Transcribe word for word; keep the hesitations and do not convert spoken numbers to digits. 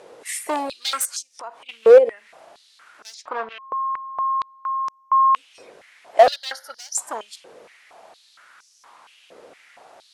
Sim, mas tipo, a primeira, particularmente, eu gosto bastante.